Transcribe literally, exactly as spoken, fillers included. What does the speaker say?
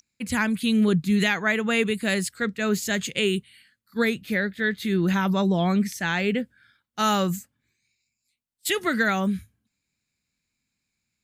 Time King would do that right away because Crypto is such a great character to have alongside of Supergirl.